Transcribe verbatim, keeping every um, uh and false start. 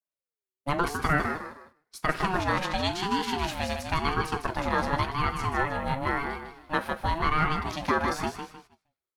Nebo strach. Strach je možná ještě ničivější než fyzické nemoci, protože nás vede k iracionálnímu jednání. Nafukujeme realitu, říkáme si,